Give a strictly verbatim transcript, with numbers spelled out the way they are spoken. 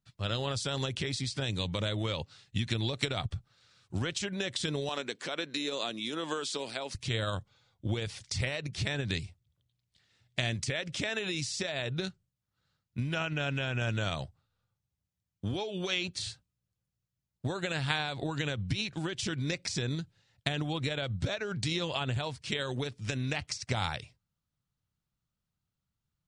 I don't want to sound like Casey Stengel, but I will. You can look it up. Richard Nixon wanted to cut a deal on universal health care with Ted Kennedy. And Ted Kennedy said, no, no, no, no, no. We'll wait. We're going to have, we're going to beat Richard Nixon, and we'll get a better deal on health care with the next guy.